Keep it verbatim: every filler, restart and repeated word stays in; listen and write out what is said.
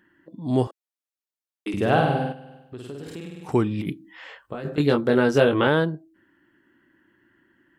محدد به صورت خیلی کلی باید بگم به نظر من